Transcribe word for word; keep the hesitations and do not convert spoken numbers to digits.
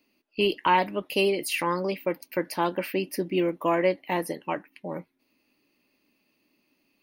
He advocated strongly for photography to be regarded as an art form.